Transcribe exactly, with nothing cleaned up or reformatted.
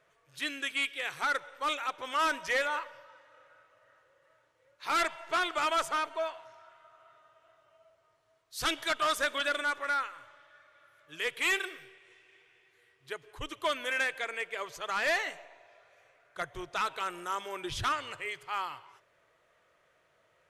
जिंदगी के हर पल अपमान झेला, हर पल बाबा साहब को संकटों से गुजरना पड़ा, लेकिन जब खुद को निर्णय करने के अवसर आए, कटुता का नामो निशान नहीं था।